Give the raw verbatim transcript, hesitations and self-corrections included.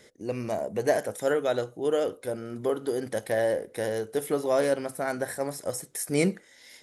لما بدأت أتفرج على كورة كان برضو أنت ك... كطفل صغير مثلا عندك خمس أو ست سنين،